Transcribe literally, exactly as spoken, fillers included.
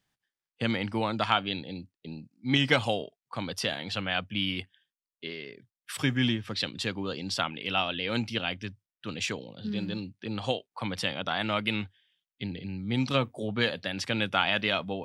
her med Ngo'en, der har vi en, en, en mega hård konvertering, som er at blive øh, frivillig, for eksempel til at gå ud og indsamle, eller at lave en direkte donation. Altså, mm. det, er en, det er en hård konvertering, og der er nok en, en, en mindre gruppe af danskerne, der er der, hvor